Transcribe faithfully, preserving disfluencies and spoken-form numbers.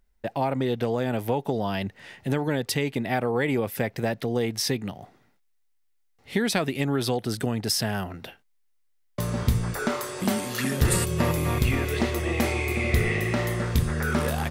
the automated delay on a vocal line, and then we're going to take and add a radio effect to that delayed signal. Here's how the end result is going to sound.